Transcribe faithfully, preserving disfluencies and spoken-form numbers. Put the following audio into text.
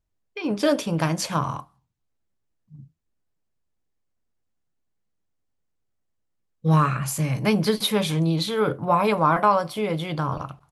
那你真的挺赶巧。哇塞，那你这确实你是玩儿也玩儿到了，剧也剧到了。